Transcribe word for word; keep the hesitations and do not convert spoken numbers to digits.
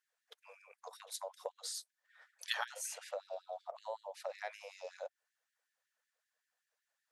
خلصان خالص. دي حقيقة. بس ف آه، فيعني